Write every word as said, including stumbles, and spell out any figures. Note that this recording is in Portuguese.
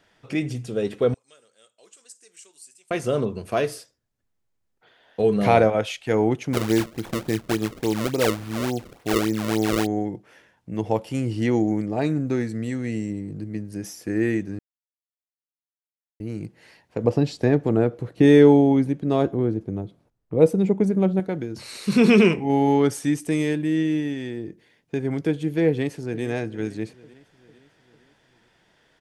Acredito, velho. Tipo, é... Mano, a última vez que teve show do System faz anos, não faz? Ou Cara, não? eu acho que a última vez que o System fez um show no Brasil foi no, no Rock in Rio, lá em dois mil e dois mil e dezesseis. Sim, faz bastante tempo, né? Porque o Slipknot, o Slipknot, agora você deixou com o Slipknot na cabeça. O System, ele teve muitas divergências ali, né? Divergências